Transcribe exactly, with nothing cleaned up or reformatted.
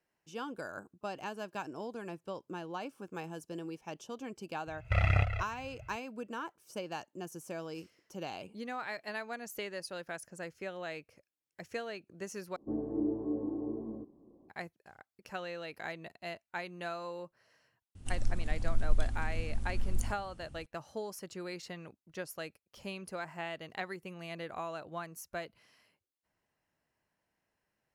younger, but as I've gotten older and I've built my life with my husband and we've had children together, I I would not say that necessarily today. You know, I, and I want to say this really fast because I feel like I feel like this is what I uh, Kelly like I I know. I, I mean, I don't know, but I, I can tell that like the whole situation just like came to a head and everything landed all at once. But